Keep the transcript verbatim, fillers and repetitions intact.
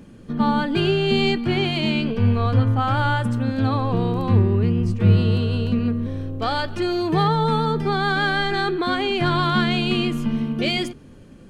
are leaping on the fast flowing stream, but to open up my eyes is